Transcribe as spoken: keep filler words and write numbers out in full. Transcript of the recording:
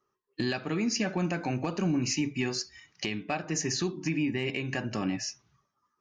La provincia cuenta con cuatro municipios que en parte se subdivide en cantones.